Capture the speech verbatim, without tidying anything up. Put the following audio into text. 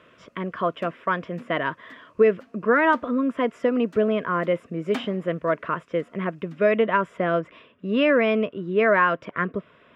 and culture front and center. We've grown up alongside so many brilliant artists, musicians, and broadcasters, and have devoted ourselves year in, year out to amplify